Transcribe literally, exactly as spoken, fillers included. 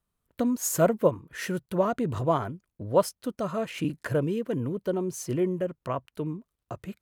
तं सर्वं श्रुत्वापि भवान् वस्तुतः शीघ्रमेव नूतनं सिलिण्डर् प्राप्तुम् अपेक्षते?